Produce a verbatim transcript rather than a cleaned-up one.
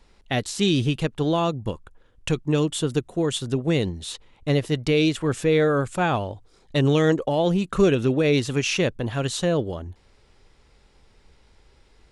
At sea he kept a logbook, took notes of the course of the winds, and if the days were fair or foul, and learned all he could of the ways of a ship and how to sail one.